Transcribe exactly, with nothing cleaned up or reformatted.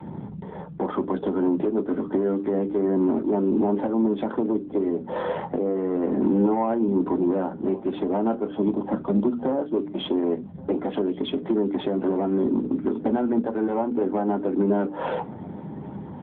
Por supuesto que lo entiendo, pero creo que hay que lanzar un mensaje de que eh, no hay impunidad, de que se van a perseguir estas conductas, de que se, en caso de que se estimen que sean relevantes, penalmente relevantes, van a terminar